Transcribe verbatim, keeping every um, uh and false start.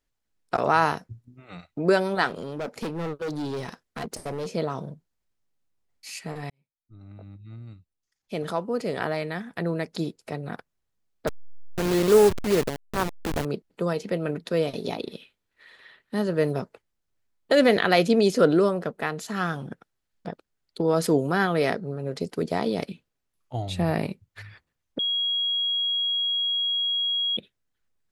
แต่ว่าอืมเบื้องหลังแบบเทคโนโลยีอ่ะอาจจะไม่ใช่เราใช่อืมเห็นเขาพูดถึงอะไรนะอนูนากิกันอะมันมีรูปที่อยู่ตรงข้างพีระมิดด้วยที่เป็นมนุษย์ตัวใหญ่ๆน่าจะเป็นแบบน่าจะเป็นอะไรที่มีส่วนร่วมกับการสร้างอะแบบตัวสูงมากเลยอะเป็นมนุษย์ที่ตัวใหญ่ใหญ่อ๋อใช่